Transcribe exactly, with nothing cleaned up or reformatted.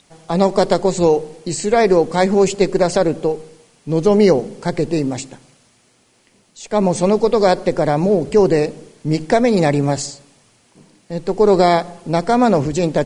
あの方こそイスラエルを解放してくださると望みをかけていました。しかもそのことがあってからもう今日でみっかめになります。ところが仲間の婦人た